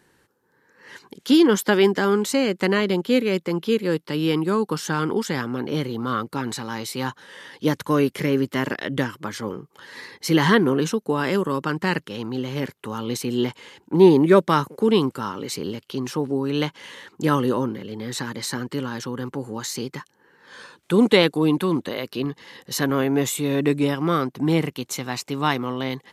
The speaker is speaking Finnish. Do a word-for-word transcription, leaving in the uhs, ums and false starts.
Kiinnostavinta on se, että näiden kirjeiden kirjoittajien joukossa on useamman eri maan kansalaisia, jatkoi Kreiviter d'Arbajon, sillä hän oli sukua Euroopan tärkeimmille herttuallisille, niin jopa kuninkaallisillekin suvuille, ja oli onnellinen saadessaan tilaisuuden puhua siitä. Tuntee kuin tunteekin, sanoi Monsieur de Guermantes merkitsevästi vaimolleen.